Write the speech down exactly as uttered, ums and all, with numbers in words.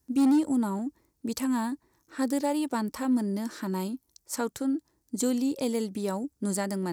बिनि उनाव बिथाङा हादोरारि बान्था मोननो हानाय सावथुन ज'लि एलएलबिआव नुजादोंमोन।